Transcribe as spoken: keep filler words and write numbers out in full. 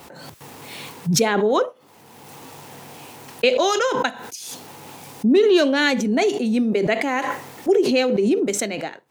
Jaabawol e oɗo ɓatti million ŋaaji nayi e yimɓe Dakar ɓuri heewde yimɓe Sénégal.